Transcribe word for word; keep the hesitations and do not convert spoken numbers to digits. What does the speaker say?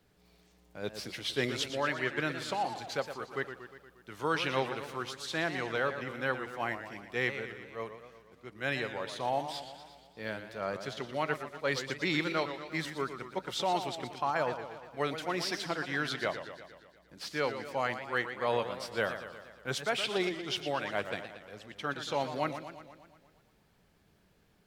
It's interesting, this morning we have been in the Psalms, except for a quick diversion over to First Samuel there, but even there we find King David, who wrote a good many of our Psalms, and uh, it's just a wonderful place to be, even though these were, the book of Psalms was compiled more than twenty-six hundred years ago, and still we find great relevance there. And especially this morning, I think, as we turn to Psalm one